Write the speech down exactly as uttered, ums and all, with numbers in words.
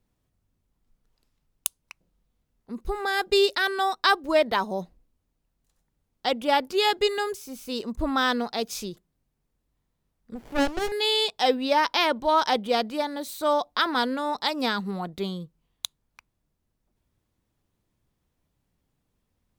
Mpoma bi ano abue da hɔ. Aduadeɛ binom sisi mpoma no akyi. Mframa ne awia rebɔ aduadeɛ no so ama no anya ahoɔden.